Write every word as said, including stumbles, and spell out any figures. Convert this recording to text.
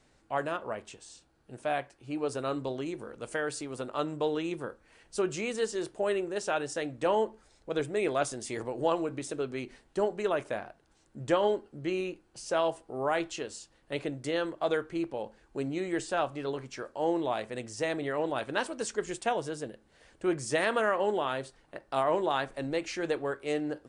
are not righteous. In fact, he was an unbeliever. The Pharisee was an unbeliever. So Jesus is pointing this out and saying, don't, well, there's many lessons here, but one would be simply be, don't be like that. Don't be self-righteous and condemn other people when you yourself need to look at your own life and examine your own life. And that's what the scriptures tell us, isn't it? To examine our own lives, our own life, and make sure that we're in